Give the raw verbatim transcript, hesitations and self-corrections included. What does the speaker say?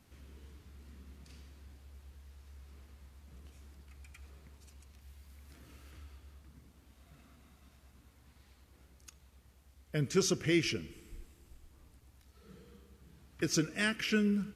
Anticipation. It's an action